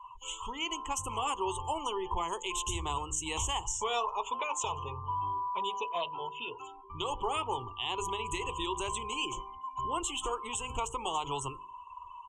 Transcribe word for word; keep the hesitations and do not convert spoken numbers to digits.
Creating custom modules only require H T M L and C S S. Well, I forgot something. I need to add more fields. No problem. Add as many data fields as you need. Once you start using custom modules and...